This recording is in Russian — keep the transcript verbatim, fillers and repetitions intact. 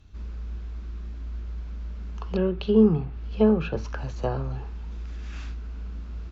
другими я уже сказала.